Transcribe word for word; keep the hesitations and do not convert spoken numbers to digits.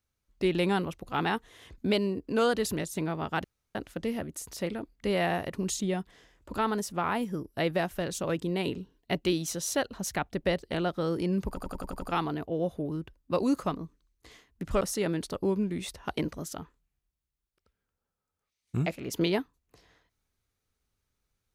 det er længere, end vores program er. Men noget af det, som jeg tænker var ret interessant for det her, vi taler om, det er, at hun siger, programmernes varighed er i hvert fald så original, at det i sig selv har skabt debat allerede inden programmerne overhovedet var udkommet. Vi prøver at se, om mønstre åbenlyst har ændret sig. Mm. Jeg kan læse mere.